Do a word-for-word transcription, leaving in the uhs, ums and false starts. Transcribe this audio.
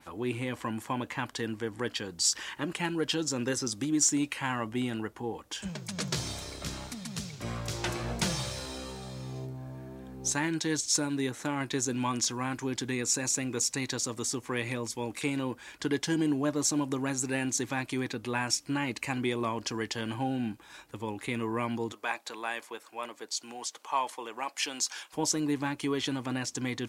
We hear from former captain Viv Richards. I'm Ken Richards and this is B B C Caribbean Report. Scientists and the authorities in Montserrat were today assessing the status of the Soufriere Hills volcano to determine whether some of the residents evacuated last night can be allowed to return home. The volcano rumbled back to life with one of its most powerful eruptions, forcing the evacuation of an estimated